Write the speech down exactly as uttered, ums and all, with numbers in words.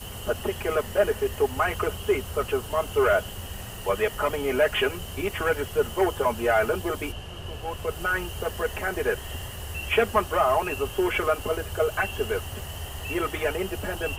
particular benefit to microstates such as Montserrat. For the upcoming election, each registered voter on the island will be able to vote for nine separate candidates. Shepmon Brown is a social and political activist. He'll be an independent